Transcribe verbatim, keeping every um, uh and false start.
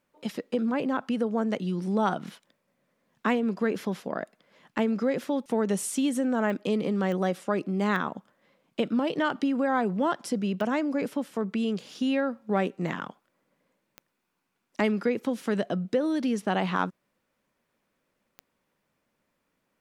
if it might not be the one that you love, I am grateful for it. I am grateful for the season that I'm in in my life right now. It might not be where I want to be, but I'm grateful for being here right now. I'm grateful for the abilities that I have.